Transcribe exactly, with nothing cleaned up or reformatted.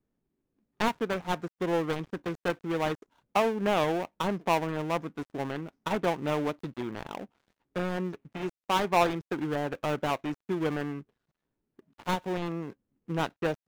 after they have this little arrangement, they start to realize, oh no, I'm falling in love with this woman. I don't know what to do now. And these five volumes that we read are about these two women tackling not just